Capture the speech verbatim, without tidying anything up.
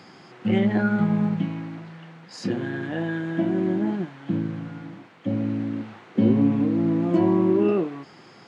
Elsa. Ooh.